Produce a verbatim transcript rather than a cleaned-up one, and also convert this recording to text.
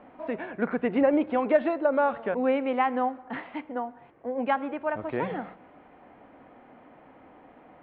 C'est le côté dynamique et engagé de la marque. Oui, mais là, non. Non. On garde l'idée pour la okay. prochaine?